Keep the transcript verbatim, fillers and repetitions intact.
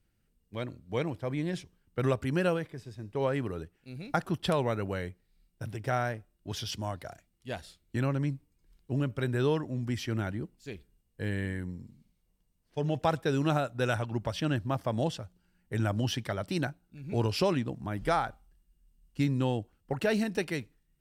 Bueno, bueno, está bien eso. Pero la primera vez que se sentó ahí, brother, mm-hmm. I could tell right away that the guy was a smart guy. Yes. You know what I mean? Un emprendedor, un visionario. Sí. Eh, formó parte de una de las agrupaciones más famosas en la música latina. Mm-hmm. Oro Sólido, My God. ¿Quién no? Porque hay gente que